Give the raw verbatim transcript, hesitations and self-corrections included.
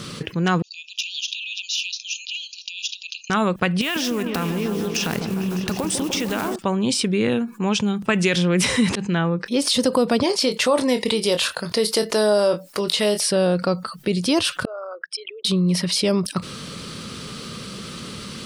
этому навыку. Навык поддерживать там и улучшать. В таком случае, да, вполне себе можно поддерживать этот навык. Есть еще такое понятие черная передержка. То есть это получается как передержка, где люди не совсем